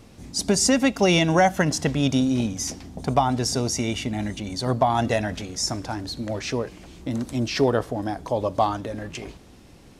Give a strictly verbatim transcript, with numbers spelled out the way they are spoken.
specifically in reference to B D Es, to bond dissociation energies, or bond energies, sometimes more short, in, in shorter format, called a bond energy.